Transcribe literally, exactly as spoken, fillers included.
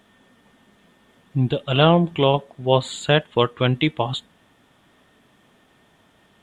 The alarm clock was set for twenty past.